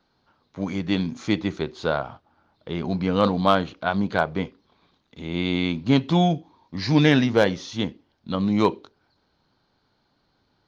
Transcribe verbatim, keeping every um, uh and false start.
pour aider fêter fête ça et ou bien rendre hommage à Mika Ben et gen tout journée livre haïtien dans New York